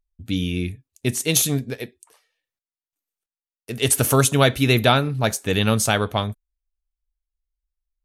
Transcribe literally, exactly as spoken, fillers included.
be. It's interesting. It, it, it's the first new I P they've done. Like they didn't own Cyberpunk.